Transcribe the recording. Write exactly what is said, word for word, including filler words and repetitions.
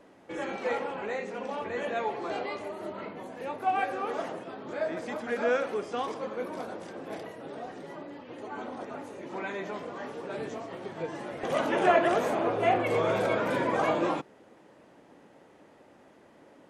Blaise, Blaise là-haut. Voilà. Et encore à gauche. Et ici tous les deux au centre. Et pour la légende. Pour la légende. À gauche.